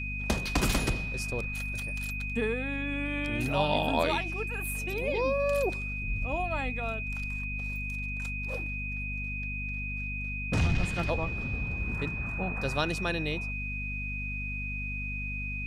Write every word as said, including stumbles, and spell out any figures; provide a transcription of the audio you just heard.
Ist tot. Okay. Schön. Oh, wir sind so ein gutes Team. Uh. Oh mein Gott. Macht das grad oh. Bock? Bin. Oh. Das war nicht meine Nate.